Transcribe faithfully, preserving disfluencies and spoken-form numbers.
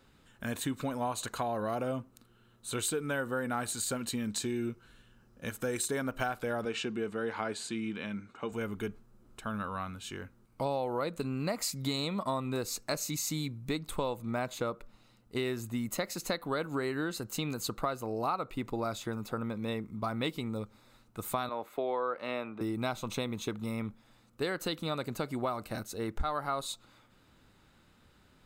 and a two-point loss to Colorado. So they're sitting there very nice at seventeen and two. If they stay on the path they are, they should be a very high seed and hopefully have a good tournament run this year. All right, the next game on this S E C Big twelve matchup is the Texas Tech Red Raiders, a team that surprised a lot of people last year in the tournament by making the, the Final Four and the national championship game. They are taking on the Kentucky Wildcats, a powerhouse